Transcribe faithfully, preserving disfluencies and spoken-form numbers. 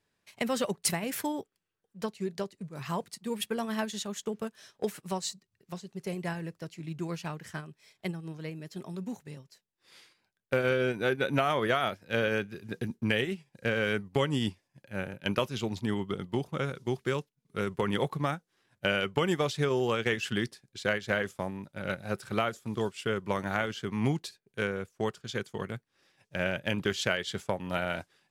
En was er ook twijfel dat u dat überhaupt dorpsbelangenhuizen zou stoppen? Of was, was het meteen duidelijk dat jullie door zouden gaan en dan alleen met een ander boegbeeld? Uh, nou ja, uh, nee. Uh, Bonnie, uh, en dat is ons nieuwe boeg, uh, boegbeeld, uh, Bonnie Okkema. Uh, Bonnie was heel uh, resoluut. Zij zei van uh, het geluid van dorpsbelangenhuizen moet uh, voortgezet worden. Uh, en dus zei ze van uh,